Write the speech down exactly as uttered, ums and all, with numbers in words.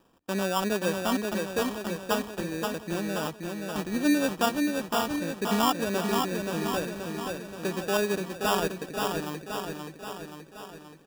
Gonna wander with something, with something, with something, but no more, no more. And even the seven of the partner did not win a not win a this. So the boy would have died, died, died, died, died, died.